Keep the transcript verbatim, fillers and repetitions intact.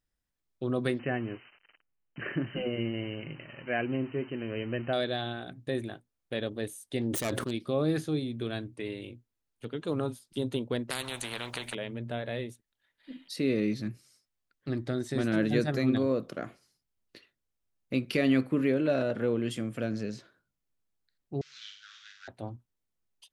unos veinte años. Eh, realmente quien lo había inventado era Tesla, pero pues quien se adjudicó eso y durante, yo creo que unos ciento cincuenta años dijeron que el que lo había inventado era Edison. Sí, dicen. Entonces, Bueno, a tú ver, yo lánzame una. tengo otra. ¿En qué año ocurrió la Revolución Francesa? Uh, Gato.